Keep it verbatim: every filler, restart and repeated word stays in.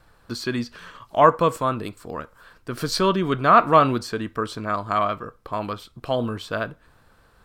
the city's ARPA funding for it. The facility would not run with city personnel, however, Palmer said.